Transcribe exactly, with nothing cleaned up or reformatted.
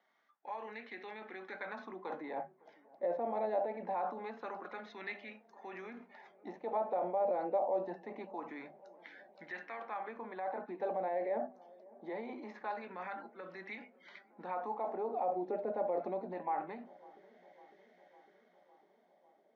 और उन्हें खेतों में प्रयुक्त करना शुरू कर दिया। ऐसा माना जाता है कि धातु में सर्वप्रथम सोने की खोज हुई, इसके बाद तांबा, रांगा और जस्ते की खोज हुई। जस्ता और तांबे को मिलाकर पीतल बनाया गया, यही इस काल की महान उपलब्धि थी। धातुओं का प्रयोग आभूषण तथा बर्तनों के निर्माण में